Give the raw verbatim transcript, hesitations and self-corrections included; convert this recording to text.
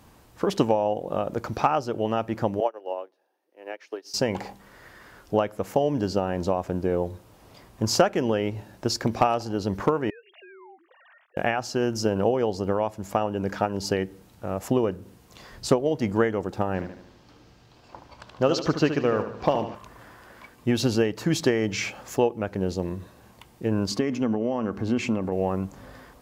First of all, uh, the composite will not become waterlogged and actually sink like the foam designs often do. And secondly, this composite is impervious to acids and oils that are often found in the condensate uh, fluid, so it won't degrade over time. Now this particular pump uses a two-stage float mechanism. In stage number one, or position number one,